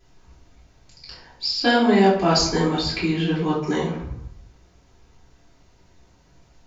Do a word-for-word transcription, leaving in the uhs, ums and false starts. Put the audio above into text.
самые опасные морские животные